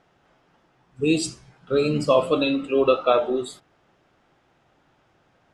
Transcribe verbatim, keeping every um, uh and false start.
These trains often include a caboose.